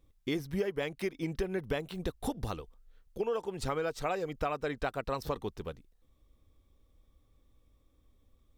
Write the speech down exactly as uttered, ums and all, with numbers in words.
SBI ব্যাঙ্কের internet ব্যাঙ্কিংটা খুব ভালো। কোনোরকম ঝামেলা ছাড়াই আমি তাড়াতাড়ি টাকা ট্রান্সফার করতে পারি।